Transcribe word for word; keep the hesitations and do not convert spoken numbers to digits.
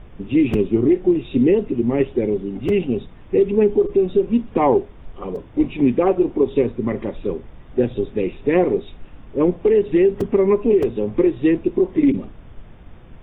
indígenas e o reconhecimento de mais terras indígenas é de uma importância vital. A continuidade do processo de marcação dessas dez terras é um presente para a natureza, é um presente para o clima.